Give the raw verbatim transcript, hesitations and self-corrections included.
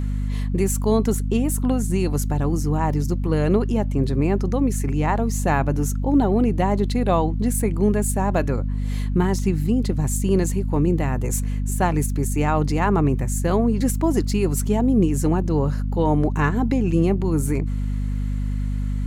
Descontos exclusivos para usuários do plano e atendimento domiciliar aos sábados ou na unidade Tirol, de segunda a sábado. Mais de vinte vacinas recomendadas, sala especial de amamentação e dispositivos que amenizam a dor, como a abelhinha Buse.